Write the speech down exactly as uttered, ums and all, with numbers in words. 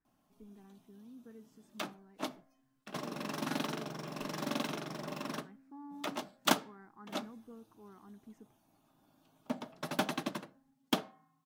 thing that I'm feeling, but it's just more like on my phone or on a notebook or on a piece of